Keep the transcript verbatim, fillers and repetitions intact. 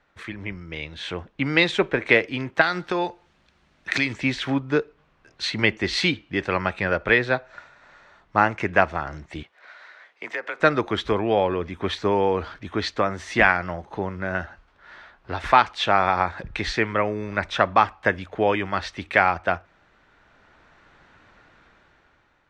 un film immenso, immenso perché intanto Clint Eastwood si mette sì dietro la macchina da presa, ma anche davanti, interpretando questo ruolo di questo, di questo anziano con la faccia che sembra una ciabatta di cuoio masticata.